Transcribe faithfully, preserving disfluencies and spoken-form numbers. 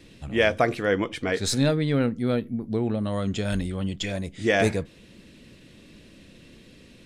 Yeah, thank you very much, mate. So, you know, when you're, you're, we're all on our own journey. You're on your journey. Yeah. Bigger.